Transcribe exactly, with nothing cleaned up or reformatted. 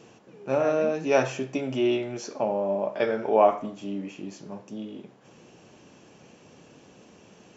uh ya shooting games or M_M_O R_P_G which is multi